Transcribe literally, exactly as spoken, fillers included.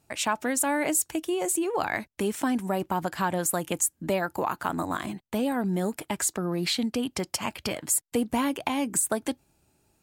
shoppers are as picky as you are. They find ripe avocados like it's their guac on the line. They are milk expiration date detectives. They bag eggs like the